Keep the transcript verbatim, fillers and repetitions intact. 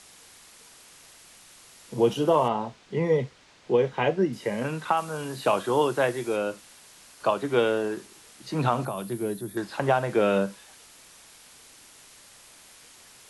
我知道啊，因为我孩子以前他们小时候在这个搞这个，经常搞这个，就是参加那个